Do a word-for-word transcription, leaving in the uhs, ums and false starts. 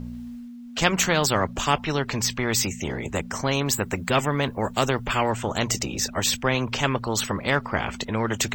Chemtrails are a popular conspiracy theory that claims that the government or other powerful entities are spraying chemicals from aircraft in order to